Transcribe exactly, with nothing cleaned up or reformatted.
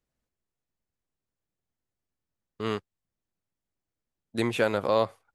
امم دي مش انا اه